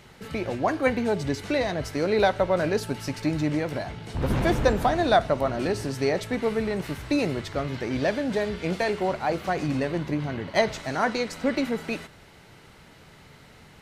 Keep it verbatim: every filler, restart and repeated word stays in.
A one hundred twenty hertz display, and it's the only laptop on our list with sixteen G B of RAM. The fifth and final laptop on our list is the H P Pavilion fifteen, which comes with the eleventh gen Intel Core i five eleven three hundred H and R T X thirty fifty